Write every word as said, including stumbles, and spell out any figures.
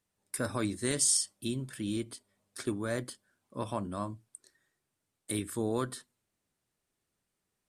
Cyhoeddus un pryd clywed ohonom ei fod